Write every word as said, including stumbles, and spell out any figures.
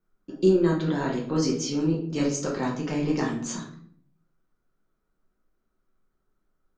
in naturali posizioni di aristocratica eleganza.